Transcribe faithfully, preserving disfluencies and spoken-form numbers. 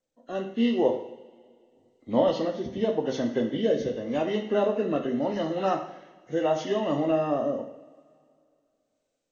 antiguo. No, eso no existía porque se entendía y se tenía bien claro que el matrimonio es una relación, es una